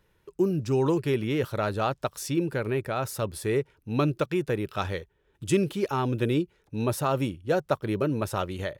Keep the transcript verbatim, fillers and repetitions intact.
ان جوڑوں کے لیے اخراجات تقسیم کرنے کا سب سے منطقی طریقہ ہے جن کی آمدنی مساوی یا تقریباً مساوی ہے۔